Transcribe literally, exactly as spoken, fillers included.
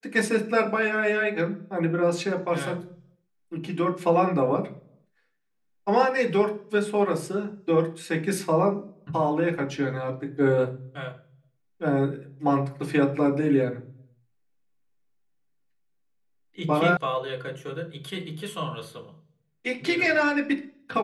Tık S S'ler bayağı yaygın. Hani biraz şey yaparsak Evet. iki dört falan da var. Ama hani dört ve sonrası dört sekiz falan Hı hı. pahalıya kaçıyor yani artık e, Evet. yani mantıklı fiyatlar değil yani. iki Bana pahalıya kaçıyor dedin. iki iki sonrası mı? iki Bir gene mi? hani bir